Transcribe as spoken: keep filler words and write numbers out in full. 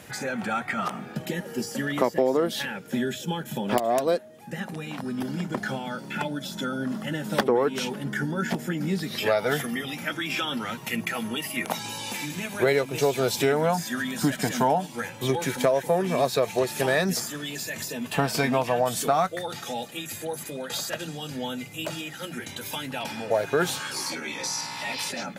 dot com. Get the Sirius cup holders app for your smartphone. Power outlet. That way, when you leave the car, Howard Stern, N F L Storage. Radio, and commercial-free music channels from nearly every genre can come with you. you Radio controls on the steering wheel, cruise control, Bluetooth telephone, also have voice commands, turn signals on one stock, or call eight four four, seven one one, eight eight hundred to find out more. Wipers. Sirius X M.